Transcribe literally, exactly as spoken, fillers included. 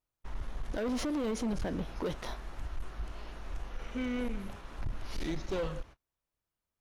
A ver si sale y a ver si no sale. Cuesta. Listo.